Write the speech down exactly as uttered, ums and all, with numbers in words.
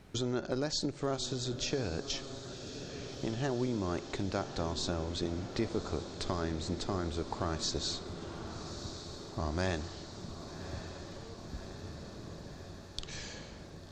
A lesson for us as a church in how we might conduct ourselves in difficult times and times of crisis. Amen.